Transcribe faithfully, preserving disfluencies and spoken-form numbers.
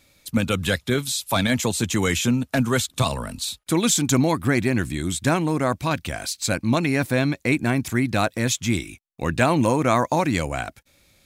objectives, financial situation, and risk tolerance. To listen to more great interviews, download our podcasts at money f m eight nine three dot s g or download our audio app.